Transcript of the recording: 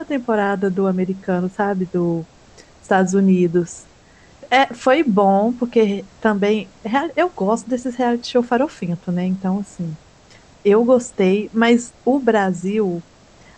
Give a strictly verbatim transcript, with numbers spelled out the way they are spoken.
temporada do americano, sabe? Do Estados Unidos. É, foi bom, porque também eu gosto desses reality show farofento, né? Então, assim, eu gostei, mas o Brasil